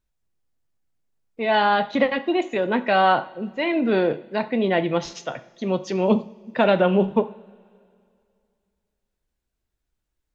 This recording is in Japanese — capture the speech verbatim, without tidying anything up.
いやー、気楽ですよ。なんか、全部楽になりました。気持ちも、体も。